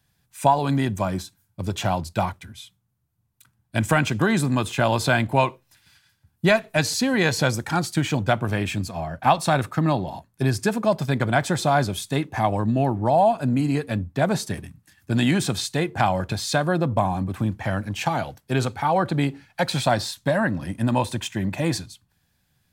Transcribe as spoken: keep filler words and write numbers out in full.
following the advice of the child's doctors. And French agrees with Mozcella, saying, quote, "Yet, as serious as the constitutional deprivations are outside of criminal law, it is difficult to think of an exercise of state power more raw, immediate, and devastating than the use of state power to sever the bond between parent and child. It is a power to be exercised sparingly in the most extreme cases.